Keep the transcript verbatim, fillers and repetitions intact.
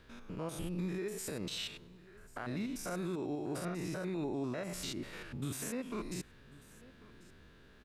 Nosso interessante. Ali está o organizando o leste do centro